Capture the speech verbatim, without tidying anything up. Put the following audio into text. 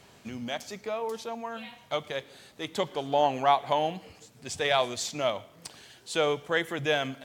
New Mexico or somewhere? Yeah. Okay. They took the long route home to stay out of the snow. So pray for them.